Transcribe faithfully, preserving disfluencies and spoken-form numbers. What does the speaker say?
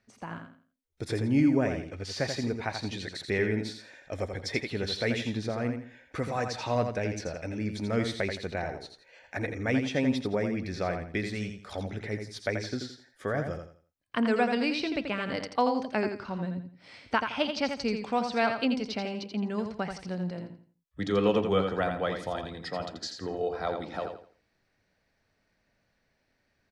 that. But a new way of assessing the passenger's experience of a particular station design provides hard data and leaves no space for doubt, and it may change the way we design busy, complicated spaces forever. And the revolution began at Old Oak Common, that H S two Crossrail interchange in northwest London. We do a lot of work around wayfinding and trying to explore how we help